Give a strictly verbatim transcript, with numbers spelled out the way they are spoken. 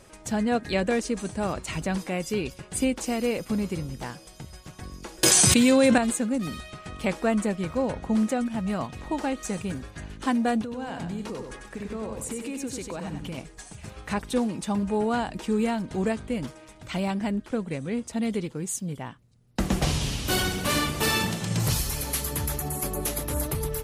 저녁 여덟 시부터 자정까지 세 차례 보내드립니다. 비오의 방송은 객관적이고 공정하며 포괄적인 한반도와 미국 그리고 세계 소식과 함께 각종 정보와 교양, 오락 등 다양한 프로그램을 전해드리고 있습니다.